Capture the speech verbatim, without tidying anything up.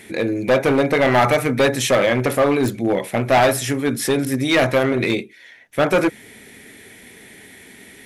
الداتا اللي انت جمعتها في بدايه الشهر، يعني انت في اول اسبوع، فانت عايز تشوف السيلز دي هتعمل ايه، فانت